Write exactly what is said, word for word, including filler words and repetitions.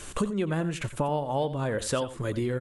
Couldn't you manage to fall all by yourself, my dear?